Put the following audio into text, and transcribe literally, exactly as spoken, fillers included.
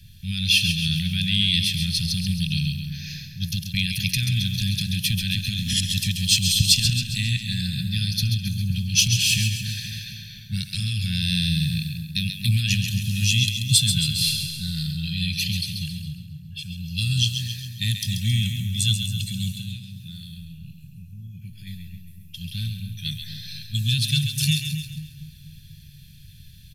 Walsh, le Mali, sur un certain nombre de, de d'autres pays africains. Vous êtes directeur d'études à l'école de hautes études en sciences sociales et euh, directeur du groupe de recherche sur euh, art et, et image et anthropologie au C N R S. Euh, vous avez écrit un certain nombre de chers ouvrages et produit une dizaine de documentaires, euh, à peu près une trentaine. Donc, euh, donc vous êtes quand même très